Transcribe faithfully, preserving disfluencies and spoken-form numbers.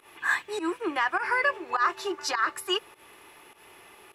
You've never heard of Wacky Jaxie?